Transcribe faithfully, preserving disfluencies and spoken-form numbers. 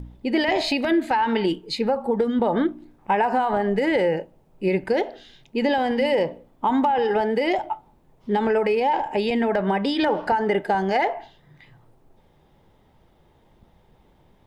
இதில் சிவன் ஃபேமிலி, சிவ குடும்பம் அழகாக வந்து இருக்குது. இதில் வந்து அம்பாள் வந்து நம்மளுடைய ஐயனோட மடியில் உட்கார்ந்துருக்காங்க.